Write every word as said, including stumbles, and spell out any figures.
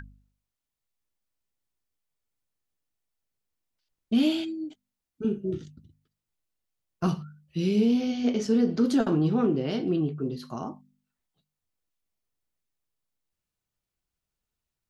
えー、うんうん。あ、えー、え、それどちらも日本で見に行くんですか？